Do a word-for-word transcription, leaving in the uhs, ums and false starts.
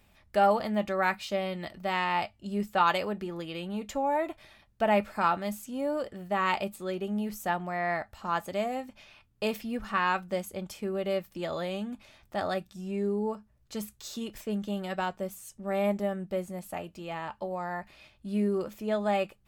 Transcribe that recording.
go in the direction that you thought it would be leading you toward, but I promise you that it's leading you somewhere positive if you have this intuitive feeling that like you just keep thinking about this random business idea, or you feel like